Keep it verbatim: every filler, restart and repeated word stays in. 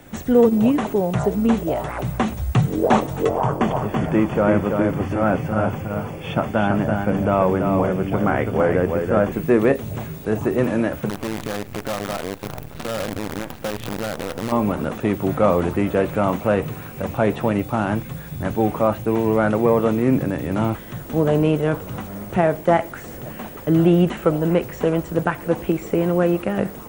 Explore new forms of media. If the D T I ever do decide to shut down the F M Darwin in whatever dramatic way they decide to do it, there's the internet for the D Js to go. Like there's certain internet stations out there at the moment that people go, the D Js go and play, they pay twenty pounds and they're broadcasted all around the world on the internet, you know. All they need are a pair of decks, a lead from the mixer into the back of a P C and away you go.